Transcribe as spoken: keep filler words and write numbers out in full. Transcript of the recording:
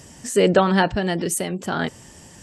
They don't happen at the same time.